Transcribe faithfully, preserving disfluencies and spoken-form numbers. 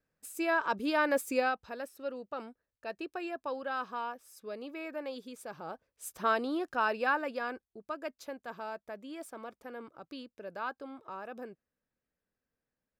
अस्य अभियानस्य फलस्वरूपं कतिपयपौराः स्वनिवेदनैः सह स्थानीयकार्यालयान् उपगच्छन्तः तदीयसमर्थनम् अपि प्रदातुम् आरभन्त।